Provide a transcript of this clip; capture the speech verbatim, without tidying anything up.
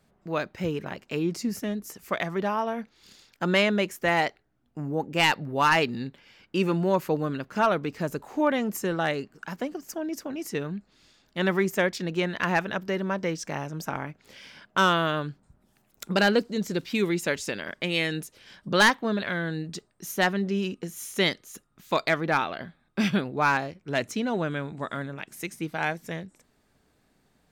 what, paid like eighty-two cents for every dollar. A man makes that gap widen even more for women of color because according to like, I think it's twenty twenty-two in the research, and again, I haven't updated my dates, guys, I'm sorry. Um, but I looked into the Pew Research Center, and black women earned seventy cents for every dollar, while Latino women were earning like sixty-five cents.